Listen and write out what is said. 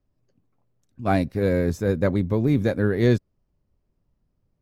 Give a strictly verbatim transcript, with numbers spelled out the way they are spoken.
like uh, that we believe that there is